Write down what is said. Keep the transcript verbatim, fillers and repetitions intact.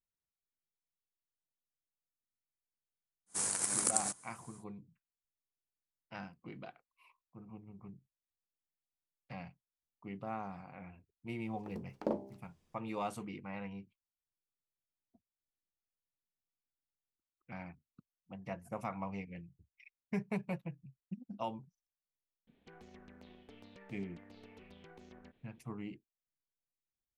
กุยบาอ่ะคุณคุณอ่ากุยบาคุณคุณคุณคุณอ่ากุยบาอ่ามีมีวงอื่นไหมที่ฟังฟังยูอาโซบีไหมอะไรอย่างงี้อ่าเหมือนกันก็ฟังบางเพลงกันอมคือนัทธุริ